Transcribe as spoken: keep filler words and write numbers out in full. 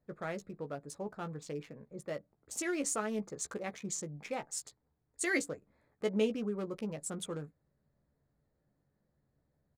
surprise people about this whole conversation is that serious scientists could actually suggest, seriously, that maybe we were looking at some sort of